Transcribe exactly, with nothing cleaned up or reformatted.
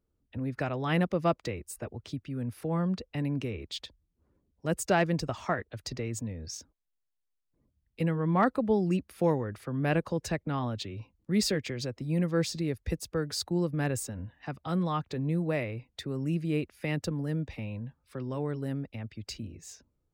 And we've got a lineup of updates that will keep you informed and engaged. Let's dive into the heart of today's news. In a remarkable leap forward for medical technology, researchers at the University of Pittsburgh School of Medicine have unlocked a new way to alleviate phantom limb pain for lower limb amputees.